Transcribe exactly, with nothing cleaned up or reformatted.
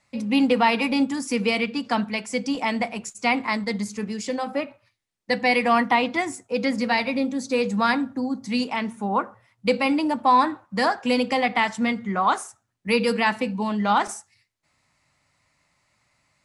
It's been divided into severity, complexity, and the extent and the distribution of it. The periodontitis, it is divided into stage one, two, three, and four, depending upon the clinical attachment loss, radiographic bone loss,